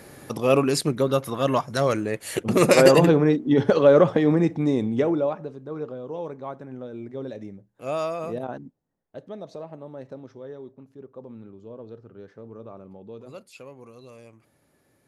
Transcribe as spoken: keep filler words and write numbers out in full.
هتغيروا الاسم، الجوده هتتغير لوحدها ولا ايه؟ غيروها يومين غيروها يومين اتنين، جوله واحده في الدوري غيروها ورجعوها تاني للجوله القديمه. اه. يعني اتمنى بصراحه ان هم يهتموا شويه، ويكون في رقابه من الوزاره، وزاره الشباب والرياضه على الموضوع ده. وزاره الشباب والرياضه يعمل.